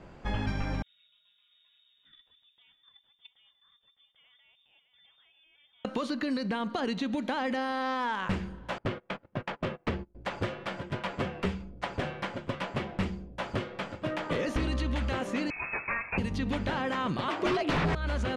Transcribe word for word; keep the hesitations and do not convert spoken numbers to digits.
பொசுக்குன்னு தான் பறிச்சு புட்டாடா. சிரிச்சு புட்டா சிரிச்சு புட்டாடா மாப்பிள்ளை மனச